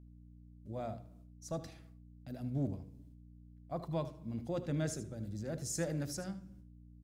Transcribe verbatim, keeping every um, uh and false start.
وسطح الأنبوبة أكبر من قوة التماسك بين جزيئات السائل نفسها